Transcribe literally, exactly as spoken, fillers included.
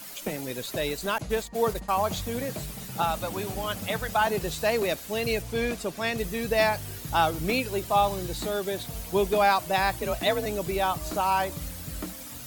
family to stay. It's not just for the college students, uh, but we want everybody to stay. We have plenty of food, so plan to do that. Uh, immediately following the service, we'll go out back. It'll, everything will be outside.